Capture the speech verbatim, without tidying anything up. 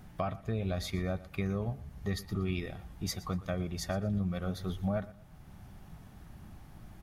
Parte de la ciudad quedó destruida y se contabilizaron numerosos muertos.